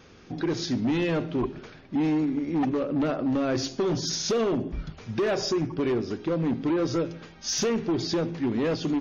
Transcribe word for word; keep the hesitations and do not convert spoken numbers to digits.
O crescimento e, e na, na expansão dessa empresa, que é uma empresa cem por cento piauiense, uma